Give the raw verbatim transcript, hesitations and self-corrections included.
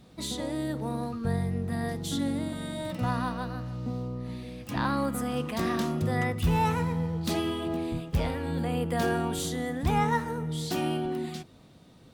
是我们的翅膀，到最高的天际，眼泪都是流星。